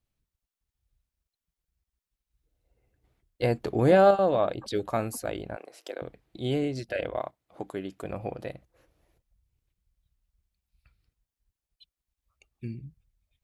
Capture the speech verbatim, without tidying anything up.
えっと、親は一応関西なんですけど、家自体は北陸の方で。うん。